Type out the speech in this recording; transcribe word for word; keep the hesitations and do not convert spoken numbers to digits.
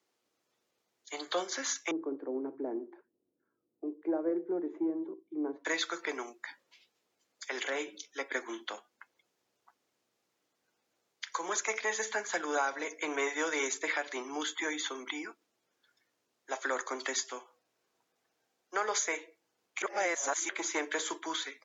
Entonces encontró una planta, un clavel floreciendo y más fresco que nunca. El rey le preguntó: ¿cómo es que creces tan saludable en medio de este jardín mustio y sombrío? La flor contestó: no lo sé, creo es así que siempre supuse